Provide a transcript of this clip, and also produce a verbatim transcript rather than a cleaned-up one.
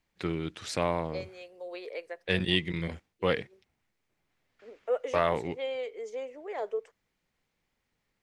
de tout ça, euh, Énigme, oui, exactement. énigmes. Ouais. Mhm. Euh, j'ai Bah, aussi, ou- j'ai j'ai joué à d'autres